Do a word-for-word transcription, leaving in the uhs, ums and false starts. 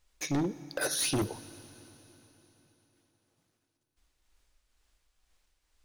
as you.